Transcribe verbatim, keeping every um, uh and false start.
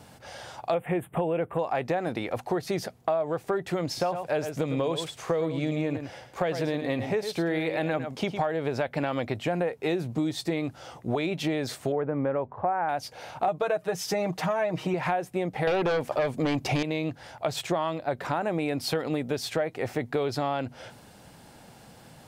of his political identity. Of course, he's uh, referred to himself as, as the, the most pro-union president in history, and a key part of his economic agenda is boosting wages for the middle class. Uh, but at the same time, he has the imperative of maintaining a strong economy, and certainly the strike, if it goes on